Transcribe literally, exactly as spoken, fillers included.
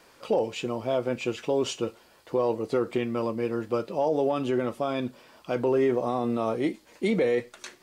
close, you know, half inches close to twelve or thirteen millimeters. But all the ones you're going to find, I believe, on uh, e eBay